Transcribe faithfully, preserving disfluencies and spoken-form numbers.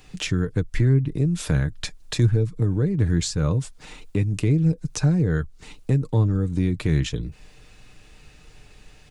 Nature appeared, in fact, to have arrayed herself in gala attire in honor of the occasion.